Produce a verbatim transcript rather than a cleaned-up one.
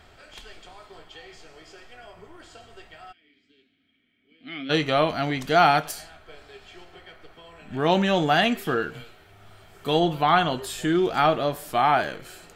There you go, and we got Romeo Langford, gold vinyl, two out of five.